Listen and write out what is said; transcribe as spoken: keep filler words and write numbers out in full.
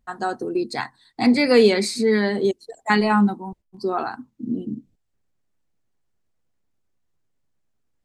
到独立展，但这个也是也是大量的工作了。嗯。